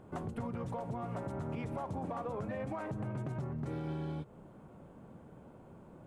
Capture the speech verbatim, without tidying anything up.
Tout nous comprendre qu'il faut qu'on pardonne moins.